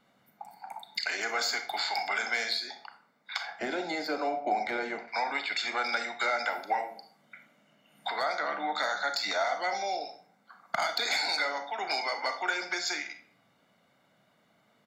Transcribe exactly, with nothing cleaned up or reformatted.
eyebase Kufu Bulemeezi era nnyinza n'okwongerayo n'olwekyo tuli bannayuganda wawu kubanga waliwo kaakati abamu ate nga bakulu mu bakulembeze